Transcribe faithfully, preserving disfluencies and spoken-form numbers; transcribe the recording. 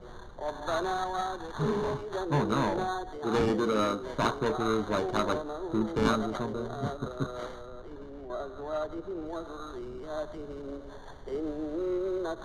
Oh no. Do they do the stockbrokers like have like food stands or something?